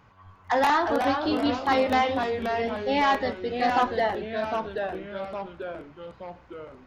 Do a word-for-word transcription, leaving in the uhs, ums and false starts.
Allah will making me silent, here are the because of them.